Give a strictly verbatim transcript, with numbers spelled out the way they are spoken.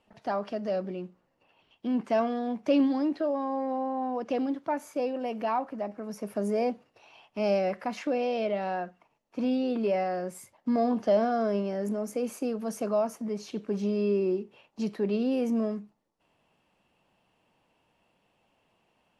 capital, que é Dublin. Então tem muito, tem muito passeio legal que dá para você fazer, é, cachoeira, trilhas, montanhas. Não sei se você gosta desse tipo de, de turismo.